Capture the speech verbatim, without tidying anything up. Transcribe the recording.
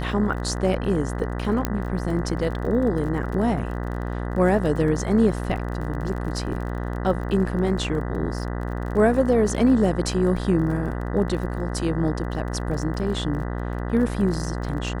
how much there is that cannot be presented at all in that way, wherever there is any effect of obliquity, of incommensurables, wherever there is any levity or humour or difficulty of multiplex presentation, he refuses attention.